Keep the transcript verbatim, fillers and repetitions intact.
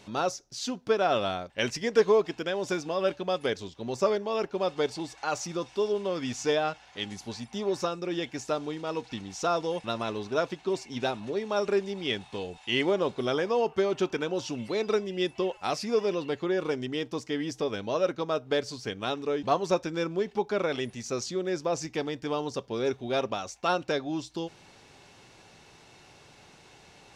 más superada. El siguiente juego que tenemos es Mortal Kombat Versus. Como saben, Mortal Kombat Versus ha sido toda una odisea en dispositivos Android, ya que está muy mal optimizado, da malos gráficos y da muy mal rendimiento. Y bueno, con la Lenovo P ocho tenemos un buen rendimiento, ha sido de los mejores rendimientos que he visto de Mortal Kombat Versus en Android. Vamos a tener muy pocas ralentizaciones, básicamente vamos a poder jugar bastante a gusto.